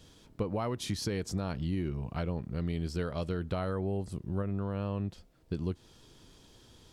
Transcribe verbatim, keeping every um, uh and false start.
But why would she say it's not you? I don't, I mean, is there other dire wolves running around that look?